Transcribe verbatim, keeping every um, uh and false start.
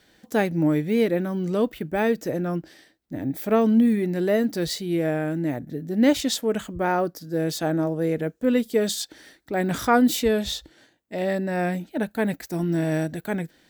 Altijd mooi weer en dan loop je buiten en dan, nou, vooral nu in de lente zie je, nou, de, de nestjes worden gebouwd. Er zijn alweer uh, pulletjes, kleine gansjes. En uh, ja, dan kan ik dan, uh, dan kan ik